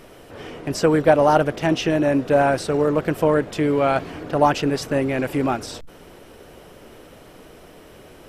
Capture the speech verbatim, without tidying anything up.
And so we've got a lot of attention, and uh, so we're looking forward to, uh, to launching this thing in a few months.